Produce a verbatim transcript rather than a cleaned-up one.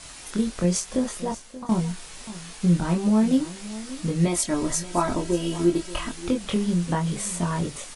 Sleepers still slept on, and by morning, the miser was far away with a captive dream by his side.